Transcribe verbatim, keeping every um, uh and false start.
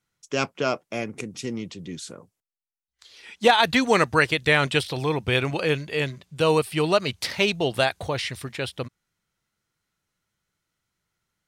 stepped up and continued to do so. Yeah, I do want to break it down just a little bit. And, and, and though, if you'll let me table that question for just a